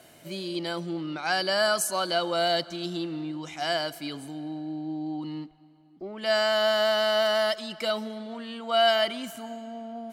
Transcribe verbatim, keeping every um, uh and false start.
الذين هم على صلواتهم يحافظون أولئك هم الوارثون